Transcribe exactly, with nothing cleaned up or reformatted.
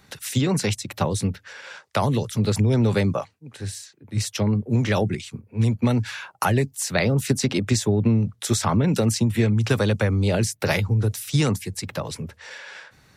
vierundsechzigtausend Downloads und das nur im November. Das ist schon unglaublich. Nimmt man alle zweiundvierzig Episoden zusammen, dann sind wir mittlerweile bei mehr als dreihundertvierundvierzigtausend